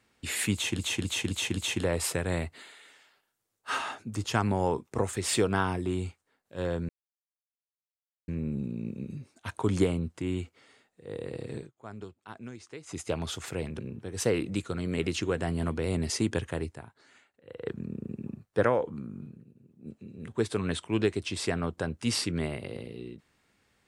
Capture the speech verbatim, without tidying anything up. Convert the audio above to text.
difficile essere, diciamo, professionali, ehm, accoglienti, eh, quando ah, noi stessi stiamo soffrendo, perché sai, dicono i medici guadagnano bene, sì, per carità, eh, però mh, questo non esclude che ci siano tantissime